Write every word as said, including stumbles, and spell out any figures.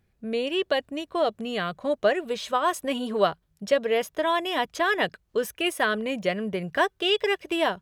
मेरी पत्नी को अपनी आँखों पर विश्वास नहीं हुआ जब रेस्तरां ने अचानक उसके सामने जन्मदिन का केक रख दिया।